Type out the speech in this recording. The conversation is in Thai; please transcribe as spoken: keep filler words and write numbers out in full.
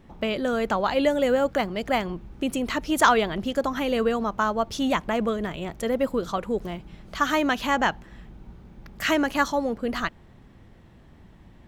เป๊ะเลยแต่ว่าไอ้เรื่องเลเวลแกร่งไม่แกร่งจริงๆถ้าพี่จะเอาอย่างนั้นพี่ก็ต้องให้เลเวลมาป่ะว่าพี่อยากได้เบอร์ไหนอ่ะจะได้ไปคุยกับเขาถูกไงถ้าให้มาแค่แบบให้มาแค่ข้อมูลพื้นฐาน